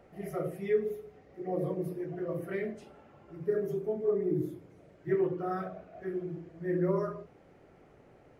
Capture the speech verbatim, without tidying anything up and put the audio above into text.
desafios que nós vamos ter pela frente e temos o compromisso de lutar pelo melhor